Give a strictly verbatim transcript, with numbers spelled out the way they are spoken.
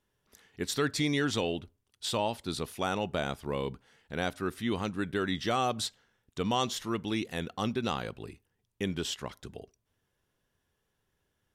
It's thirteen years old, soft as a flannel bathrobe, and after a few hundred dirty jobs, demonstrably and undeniably indestructible.